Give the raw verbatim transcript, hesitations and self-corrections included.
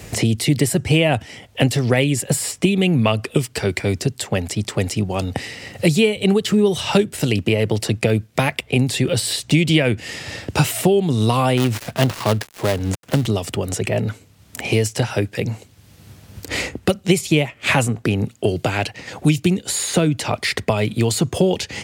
T to disappear and to raise a steaming mug of cocoa to twenty twenty-one, a year in which we will hopefully be able to go back into a studio, perform live and hug friends and loved ones again. Here's to hoping. But this year hasn't been all bad. We've been so touched by your support,